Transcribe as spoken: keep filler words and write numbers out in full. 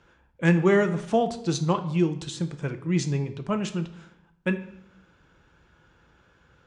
And where the fault does not yield to sympathetic reasoning and to punishment, and